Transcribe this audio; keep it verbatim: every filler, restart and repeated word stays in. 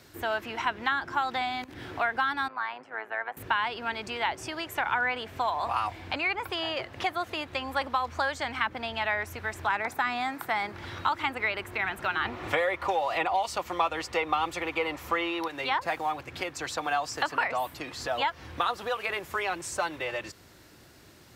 So if you have not called in or gone online to reserve a spot, you want to do that. Two weeks are already full. Wow. And you're going to see, kids will see things like Ballplosion happening at our Super Splatter Science and all kinds of great experiments going on. Very cool. And also for Mother's Day, moms are going to get in free when they yep. tag along with the kids or someone else that's an adult too. So yep. moms will be able to get in free on Sunday. That is